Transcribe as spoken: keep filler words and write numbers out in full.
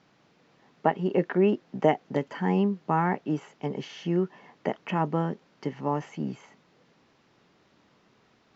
but he agreed that the time bar is an issue that troubles divorcees